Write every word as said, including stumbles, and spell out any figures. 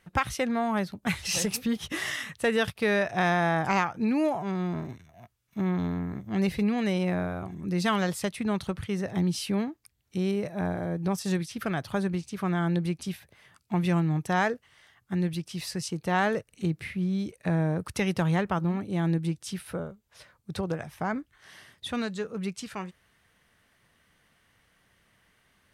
Partiellement raison. Je t'explique. C'est-à-dire que, euh, alors nous, on, on, en effet, nous, on est euh, déjà, on a le statut d'entreprise à mission, et euh, dans ces objectifs, on a trois objectifs. On a un objectif environnemental, un objectif sociétal, et puis euh, territorial, pardon, et un objectif euh, autour de la femme. Sur notre objectif environnemental,